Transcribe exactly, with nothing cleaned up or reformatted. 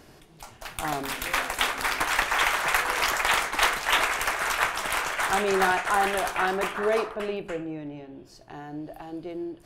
Um, I mean, I, I'm, a, I'm a great believer in unions and, and in